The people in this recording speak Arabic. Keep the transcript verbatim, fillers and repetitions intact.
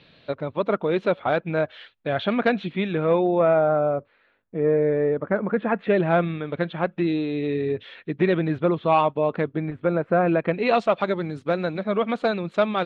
كان فتره كويسه في حياتنا، عشان ما كانش فيه اللي هو إيه، ما كان- ما كانش حد شايل هم، ما كانش حد الدنيا بالنسبه له صعبه، كانت بالنسبه لنا سهله. كان ايه اصعب حاجه بالنسبه لنا؟ ان احنا نروح مثلا ونسمع